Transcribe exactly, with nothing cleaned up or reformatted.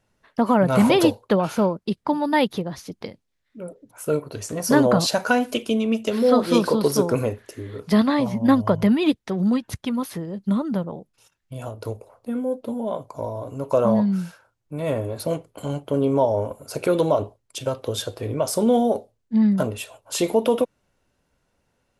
だからデメリッなるほど。トはそう、一個もない気がしてて。うん、そういうことですね。その、なんか、社会的に見てもいいそうそうことずくそうそう。めっていう。じゃない、なんかデあメリット思いつきます？なんだろあ、いや、どこでもドアか。だかう。うら、ん。ねえ、そん、本当にまあ、先ほどまあ、ちらっとおっしゃったように、まあ、その、うん。なんでしょう。仕事と